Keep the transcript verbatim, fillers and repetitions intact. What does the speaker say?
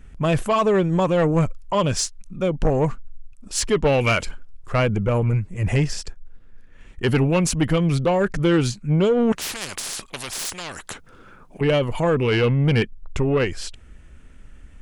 My father and mother were honest, though poor." "Skip all that," cried the bellman in haste. "If it once becomes dark, there's no chance of a Snark. We have hardly a minute to waste."